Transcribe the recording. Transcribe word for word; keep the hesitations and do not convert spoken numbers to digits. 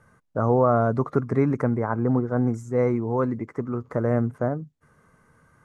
ده هو دكتور دري اللي كان بيعلمه يغني ازاي، وهو اللي بيكتب له الكلام، فاهم؟